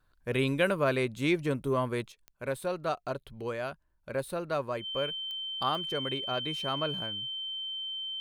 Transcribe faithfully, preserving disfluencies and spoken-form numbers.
ਰੀਂਗਣ ਵਾਲੇ ਜੀਵ ਜੰਤੂਆਂ ਵਿੱਚ ਰਸਲ ਦਾ ਅਰਥ ਬੋਆ, ਰਸਲ ਦਾ ਵਾਈਪਰ, ਆਮ ਚਮੜੀ ਆਦਿ ਸ਼ਾਮਲ ਹਨ।